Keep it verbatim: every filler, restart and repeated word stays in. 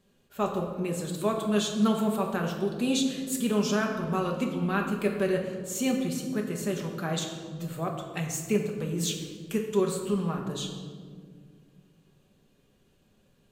Faltam mesas de voto, mas não vão faltar os boletins. Seguiram já por mala diplomática para cento e cinquenta e seis locais de voto em setenta países, catorze toneladas.